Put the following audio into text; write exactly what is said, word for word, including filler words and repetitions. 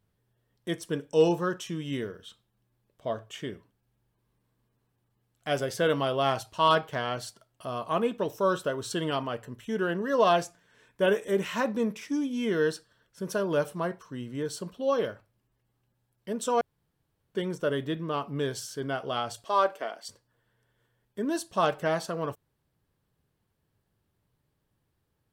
It's been over two years, part two. As I said in my last podcast, uh, on April first, I was sitting on my computer and realized that it had been two years since I left my previous employer. And so I did things that I did not miss in that last podcast. In this podcast, I want to